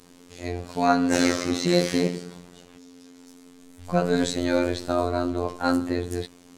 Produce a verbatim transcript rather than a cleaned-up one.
En Juan diecisiete, cuando el Señor está orando antes de